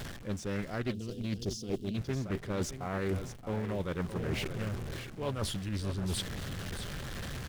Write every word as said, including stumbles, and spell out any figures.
and saying, I did not need to cite anything because I own all that information. Yeah. Well, that's what Jesus in this